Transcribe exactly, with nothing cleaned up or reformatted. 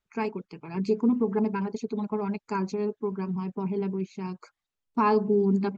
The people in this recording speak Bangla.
ট্রাই করতে পারো। আর যে কোনো প্রোগ্রামে বাংলাদেশে তো মনে করো অনেক কালচারাল প্রোগ্রাম হয়, পহেলা বৈশাখ, ফাল্গুন, তারপর